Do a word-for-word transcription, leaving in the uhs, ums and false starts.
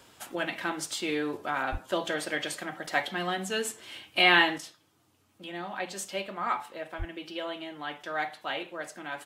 when it comes to uh, filters that are just going to protect my lenses. And, you know, I just take them off if I'm going to be dealing in like direct light where it's going to